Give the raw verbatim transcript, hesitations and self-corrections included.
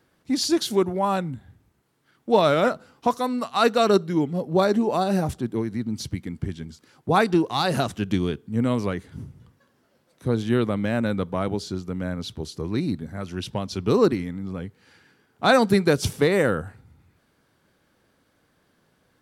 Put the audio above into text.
He's six foot one. Why? How come I gotta do him? Why do I have to do it? Oh, he didn't speak in pidgin. Why do I have to do it? You know, it's like, because you're the man, and the Bible says the man is supposed to lead and has responsibility. And he's like, I don't think that's fair.